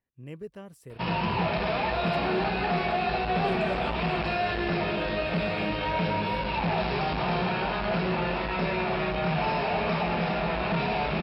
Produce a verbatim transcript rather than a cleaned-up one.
ᱱᱮᱵᱮᱛᱟᱨ ᱥᱮᱨᱢᱟ